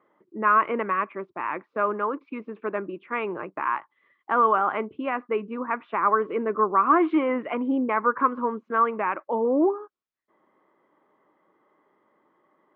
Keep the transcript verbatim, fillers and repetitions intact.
not in a mattress bag. So no excuses for them betraying like that. LOL. And P S they do have showers in the garages and he never comes home smelling bad. Oh